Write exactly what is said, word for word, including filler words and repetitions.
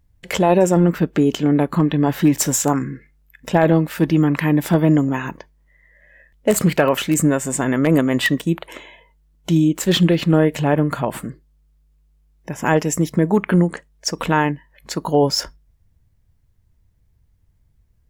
Kleidersammlung für Bethel und da kommt immer viel zusammen. Kleidung, für die man keine Verwendung mehr hat. Lässt mich darauf schließen, dass es eine Menge Menschen gibt, die zwischendurch neue Kleidung kaufen. Das Alte ist nicht mehr gut genug, zu klein, zu groß.